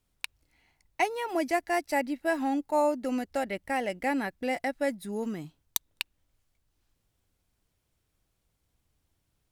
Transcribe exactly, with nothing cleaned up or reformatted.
Enye modzakatsaɖiƒe xɔŋkɔwo dometɔ ɖeka le Ghana kple eƒe duwo me.